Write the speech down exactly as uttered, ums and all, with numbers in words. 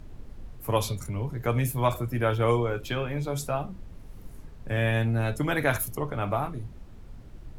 Verrassend genoeg. Ik had niet verwacht dat hij daar zo uh, chill in zou staan. En uh, toen ben ik eigenlijk vertrokken naar Bali.